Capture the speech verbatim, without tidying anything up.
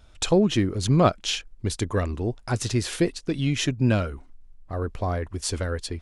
"Told you as much, Mister Grundle, as it is fit that you should know," I replied with severity.